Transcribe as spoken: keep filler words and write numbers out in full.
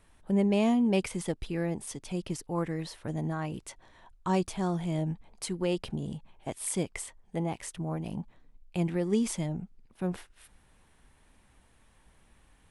When the man makes his appearance to take his orders for the night, I tell him to wake me at six the next morning and release him from